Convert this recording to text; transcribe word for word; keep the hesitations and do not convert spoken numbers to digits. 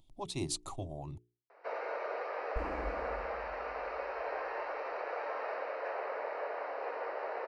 What is corn?